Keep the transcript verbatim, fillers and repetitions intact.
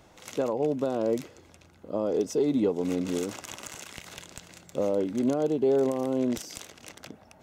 Got a whole bag. Uh, it's eighty of them in here. Uh, United Airlines